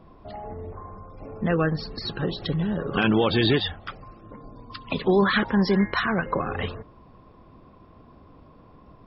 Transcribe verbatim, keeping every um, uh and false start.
No one's supposed to know. And what is it? It all happens in Paraguay.